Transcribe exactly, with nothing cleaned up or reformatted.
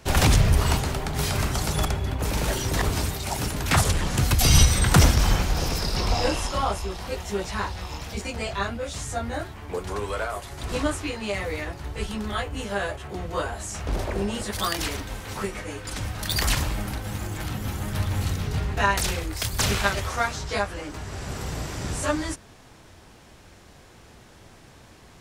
Those Scars were quick to attack. Do you think they ambushed Sumner? Wouldn't rule it out. He must be in the area, but he might be hurt or worse. We need to find him, quickly. Bad news. We found a crashed Javelin. Sumner's